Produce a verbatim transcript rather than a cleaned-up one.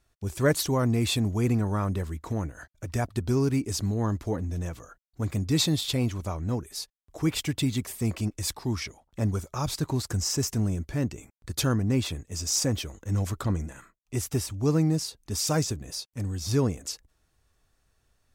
With threats to our nation waiting around every corner, adaptability is more important than ever. When conditions change without notice, quick strategic thinking is crucial. And with obstacles consistently impending, determination is essential in overcoming them. It's this willingness, decisiveness, and resilience